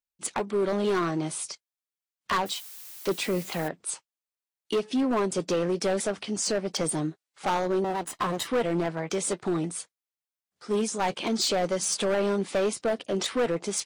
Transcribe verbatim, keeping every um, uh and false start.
are brutally honest. Ouch! The truth hurts. If you want a daily dose of conservatism, following us on Twitter never disappoints. Please like and share this story on Facebook and Twitter to